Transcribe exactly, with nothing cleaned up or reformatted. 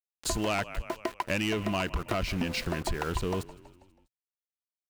select any of my percussion instruments here. So